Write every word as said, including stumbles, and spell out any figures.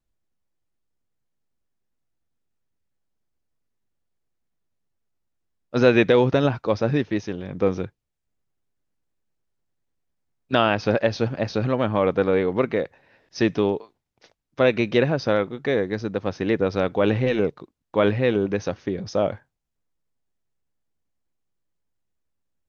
O sea, si te gustan las cosas difíciles, entonces. No, eso, es- eso, es- eso es lo mejor, te lo digo, porque si tú, ¿para qué quieres hacer algo que, que se te facilita? O sea, ¿cuál es el, cuál es el desafío, sabes?